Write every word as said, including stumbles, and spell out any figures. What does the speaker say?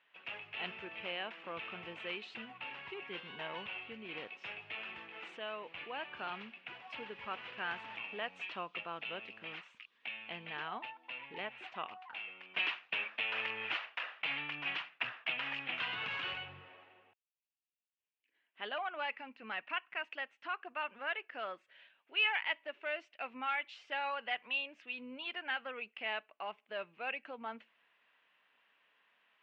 and prepare for a conversation you didn't know you needed. So, welcome to the podcast Let's Talk About Verticals. And now, let's talk. Hello and welcome to my podcast, Let's Talk About Verticals. We are at the first of March, so that means we need another recap of the vertical month